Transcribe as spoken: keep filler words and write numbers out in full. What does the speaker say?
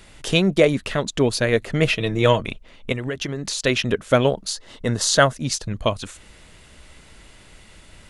King gave Count d'Orsay a commission in the army, in a regiment stationed at Valence, in the southeastern part of